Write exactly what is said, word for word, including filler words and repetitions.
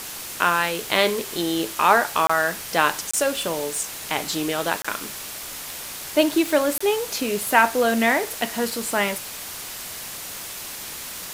I N E R R dot socials at gmail dot com. Thank you for listening to Sapelo Nerds, a Coastal Science